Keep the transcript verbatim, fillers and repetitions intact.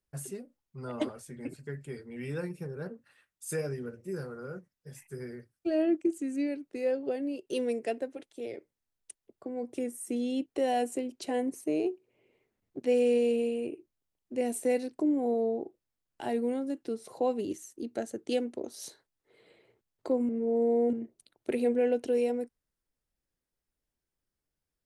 Así, no, significa que mi vida en general sea divertida, ¿verdad? Este, Claro que sí es divertida, Juan, y, y me encanta porque como que sí te das el chance de, de hacer como algunos de tus hobbies y pasatiempos. Como, por ejemplo, el otro día me